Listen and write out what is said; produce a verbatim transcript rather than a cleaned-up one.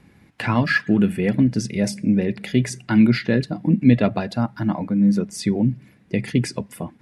Karsch wurde während des Ersten Weltkriegs Angestellter und Mitarbeiter einer Organisation der Kriegsopfer.